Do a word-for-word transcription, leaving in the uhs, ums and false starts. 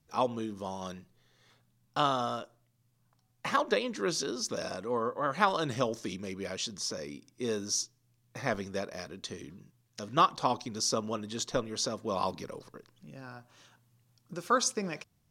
I'll move on. Uh, how dangerous is that, or or how unhealthy, maybe I should say, is having that attitude of not talking to someone and just telling yourself, well, I'll get over it? Yeah. The first thing that